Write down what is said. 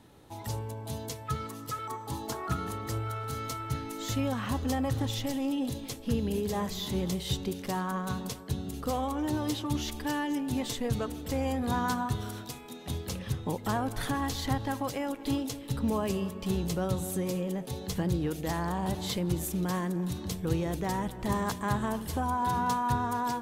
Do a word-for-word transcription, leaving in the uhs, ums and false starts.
שיר הפלנטה שלי היא מילה של שתיקה, כל רשרוש קל יושב בפרח, רואה אותך שאתה רואה אותי כמו הייתי ברזל, ואני יודעת שמזמן לא ידעת אהבה.